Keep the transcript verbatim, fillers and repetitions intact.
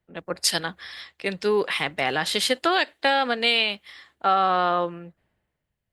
মনে পড়ছে না। কিন্তু হ্যাঁ, বেলা শেষে তো একটা মানে